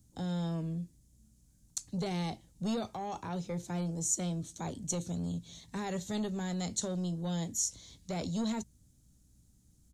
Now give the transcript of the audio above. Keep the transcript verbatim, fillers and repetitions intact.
um, that we are all out here fighting the same fight differently. I had a friend of mine that told me once that you have